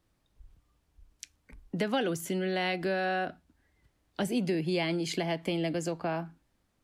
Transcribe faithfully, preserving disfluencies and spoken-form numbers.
De valószínűleg az időhiány is lehet tényleg az oka